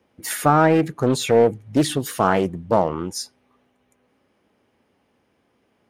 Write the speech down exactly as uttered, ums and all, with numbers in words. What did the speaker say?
Five conserved disulfide bonds.